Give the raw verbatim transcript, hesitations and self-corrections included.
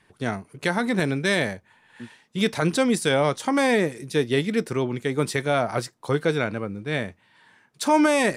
그냥 이렇게 하게 되는데 이게 단점이 있어요. 처음에 이제 얘기를 들어보니까 이건 제가 아직 거기까지는 안 해봤는데 처음에